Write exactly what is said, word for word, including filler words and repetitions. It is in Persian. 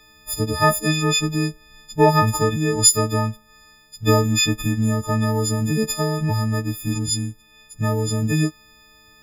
ست و هفت اجرا شده با همکاری استادان داریوش پیرنیاکان نوازنده تار، محمد فیروزی نوازنده